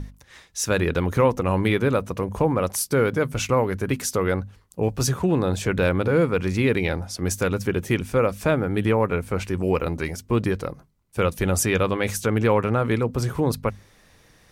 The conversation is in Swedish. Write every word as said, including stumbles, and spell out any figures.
Sverigedemokraterna har meddelat att de kommer att stödja förslaget i riksdagen och oppositionen kör därmed över regeringen som istället ville tillföra fem miljarder först i vårändringsbudgeten. För att finansiera de extra miljarderna vill oppositionspartiet